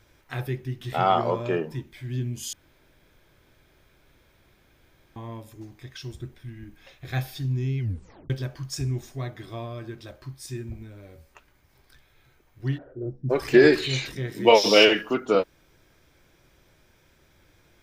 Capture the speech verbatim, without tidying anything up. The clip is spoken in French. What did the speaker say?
avec des griottes ah, okay. et puis une ou quelque chose de plus raffiné. Il y a de la poutine au foie gras, il y a de la poutine... Euh... Oui. Ok. Très, très, très riche. Bon, ben écoute... Euh...